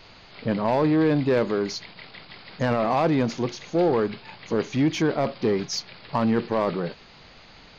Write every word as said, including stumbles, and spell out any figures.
in all your endeavors, and our audience looks forward for future updates on your progress.